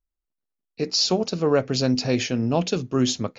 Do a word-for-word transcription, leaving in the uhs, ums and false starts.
It's sort of a representation not of Bruce McCulloch